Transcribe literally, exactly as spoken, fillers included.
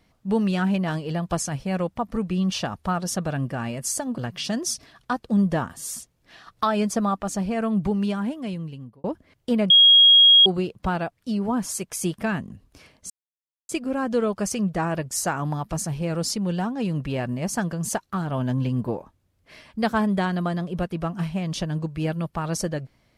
Bumiyahe na ang ilang pasahero pa probinsya para sa barangay at collections at undas. Ayon sa mga pasaherong bumiyahe ngayong linggo, inag-uwi para iwas siksikan. Sigurado raw kasing daragsa ang mga pasahero simula ngayong Biyernes hanggang sa araw ng linggo. Nakahanda naman ang iba't ibang ahensya ng gobyerno para sa dag